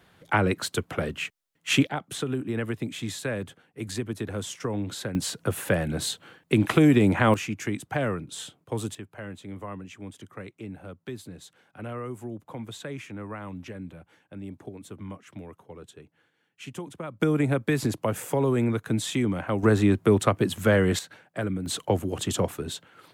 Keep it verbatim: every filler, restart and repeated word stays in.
Alex to pledge. She absolutely, in everything she said, exhibited her strong sense of fairness, including how she treats parents, positive parenting environment she wanted to create in her business, and her overall conversation around gender and the importance of much more equality. She talked about building her business by following the consumer, how Resy has built up its various elements of what it offers.